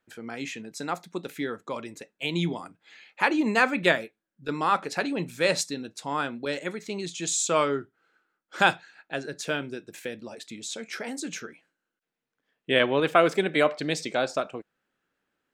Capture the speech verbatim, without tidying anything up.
information. It's enough to put the fear of God into anyone. How do you navigate the markets? How do you invest in a time where everything is just so, as a term that the Fed likes to use, so transitory? Yeah, well, if I was going to be optimistic, I'd start talking